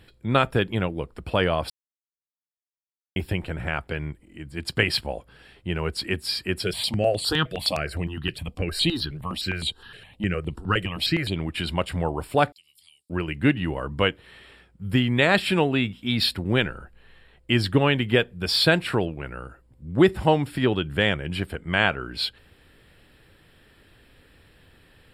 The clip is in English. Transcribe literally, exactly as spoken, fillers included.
Not that, you know, look, the playoffs, anything can happen. It's, it's baseball. You know, it's it's it's a small sample size when you get to the postseason versus, you know, the regular season, which is much more reflective of how really good you are. But the National League East winner is going to get the Central winner with home field advantage if it matters.